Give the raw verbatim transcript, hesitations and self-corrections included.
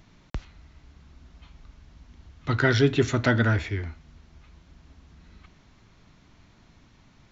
покажите фотографию